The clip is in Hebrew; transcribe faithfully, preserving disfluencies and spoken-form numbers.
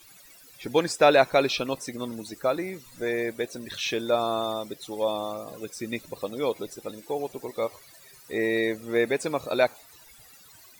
שבו ניסתה להקה לשנות סגנון מוזיקלי, ובעצם נכשלה בצורה רצינית בחנויות, לא הצליחה למכור אותו כל כך, ובעצם הלהקה